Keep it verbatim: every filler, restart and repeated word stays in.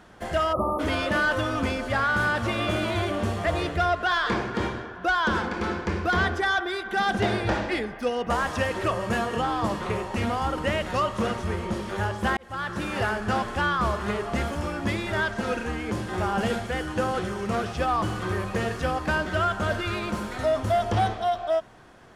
Bambina tu mi piaci e dico ba, ba, baciami così. Il tuo bacio è come un rock che ti morde col tuo swing. Assai facile al knockout che ti fulmina sul ring. Fa l'effetto di uno shock e perciò canto così. Oh oh oh oh oh.